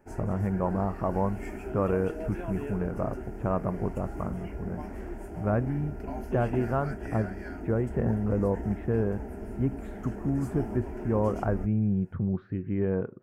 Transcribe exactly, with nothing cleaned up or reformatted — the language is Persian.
مثلا هنگام اخوان داره توش میخونه و چقدر هم قدرتمند میخونه، ولی دقیقاً از جایی که انقلاب میشه یک سکوت بسیار عظیمی تو موسیقی